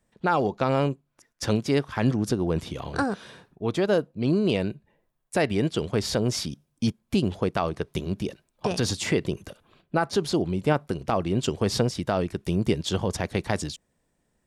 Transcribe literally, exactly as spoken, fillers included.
那我刚刚承接韩如这个问题哦，嗯，我觉得明年在联准会升息一定会到一个顶点，哦，这是确定的。那是不是我们一定要等到联准会升息到一个顶点之后才可以开始